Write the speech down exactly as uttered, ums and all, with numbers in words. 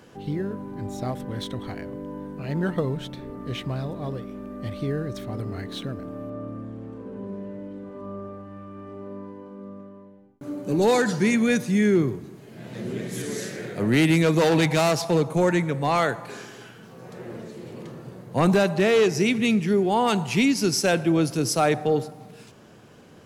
here in Southwest Ohio. I am your host, Ishmael Ali, and here is Father Mike's sermon. The Lord be with you. And with your spirit. A reading of the Holy Gospel according to Mark. On that day, as evening drew on, Jesus said to his disciples,